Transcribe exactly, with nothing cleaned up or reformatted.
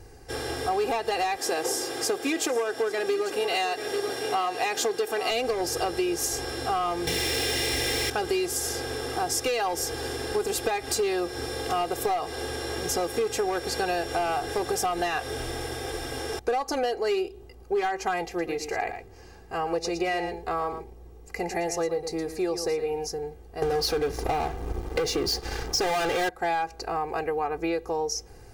Uh, we had that access. So future work, we're going to be looking at um, actual different angles of these um, of these uh, scales with respect to uh, the flow. And so future work is going to uh, focus on that. But ultimately, we are trying to reduce drag, um, which again um, can translate into fuel savings and, and those sort of uh, issues. So on aircraft, um, underwater vehicles,